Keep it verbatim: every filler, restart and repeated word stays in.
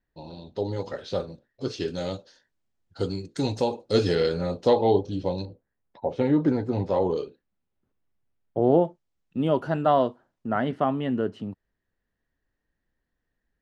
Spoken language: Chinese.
嗯，都没有改善，而且呢，很更糟，而且呢，糟糕的地方好像又变得更糟了。哦，你有看到哪一方面的情？